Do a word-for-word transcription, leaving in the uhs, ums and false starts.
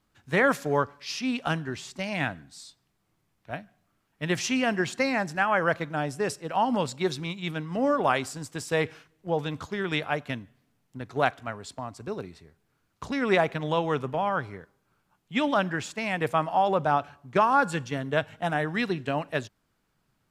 Therefore, she understands. Okay? And if she understands, now I recognize this. It almost gives me even more license to say, well, then clearly I can neglect my responsibilities here. Clearly I can lower the bar here. You'll understand if I'm all about God's agenda and I really don't as